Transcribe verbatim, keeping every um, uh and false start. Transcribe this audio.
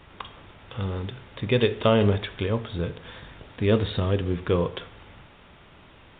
And to get it diametrically opposite, the other side we've got